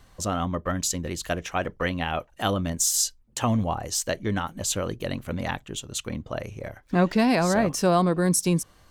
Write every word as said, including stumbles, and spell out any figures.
on Elmer Bernstein that he's got to try to bring out elements tone-wise that you're not necessarily getting from the actors or the screenplay here. Okay, all so. right. So Elmer Bernstein's